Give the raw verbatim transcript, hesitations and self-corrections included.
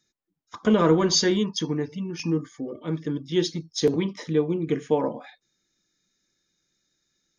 Teqqen ɣer wansayen d tegnatin n usnulfu am tmedyazt i d-ttawint tlawin deg lfuruḥ.